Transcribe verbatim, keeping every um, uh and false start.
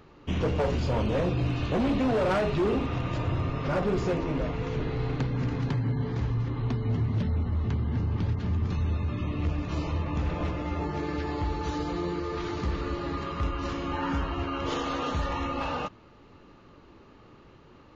to focus on, man. Let me do what I do, and I'll do the same thing back.